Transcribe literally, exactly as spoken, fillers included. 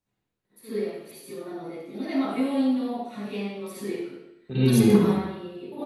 通訳必要なのでっていうので、まあ、病院の派遣の通訳としてたまにを